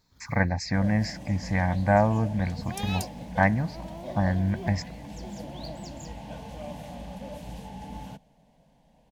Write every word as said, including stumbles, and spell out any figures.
relaciones que se han dado en los últimos años han